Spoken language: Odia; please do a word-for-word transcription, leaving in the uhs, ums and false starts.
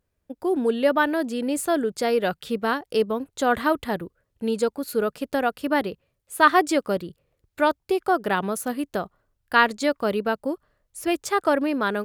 ଙ୍କୁ ମୂଲ୍ୟବାନ ଜିନିଷ ଲୁଚାଇ ରଖିବା ଏବଂ ଚଢ଼ାଉଠାରୁ ନିଜକୁ ସୁରକ୍ଷିତ ରଖିବାରେ ସାହାଯ୍ୟ କରି ପ୍ରତ୍ୟେକ ଗ୍ରାମ ସହିତ କାର୍ଯ୍ୟ କରିବାକୁ ସ୍ୱେଚ୍ଛାକର୍ମୀମାନ